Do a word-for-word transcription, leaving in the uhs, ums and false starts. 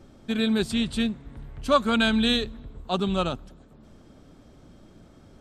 için çok önemli adımlar attık.